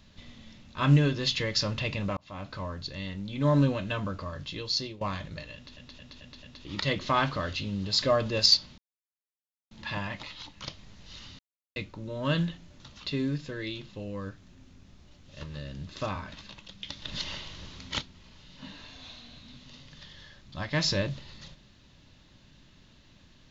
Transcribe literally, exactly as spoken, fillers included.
I'm new at this trick, so I'm taking about five cards, and you normally want number cards. You'll see why in a minute. You take five cards. You can discard this pack. Take one, two, three, four, and then five. Like I said,